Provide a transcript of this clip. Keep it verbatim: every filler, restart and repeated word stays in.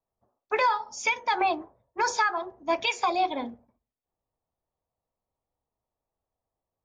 però certament no saben de què s'alegren.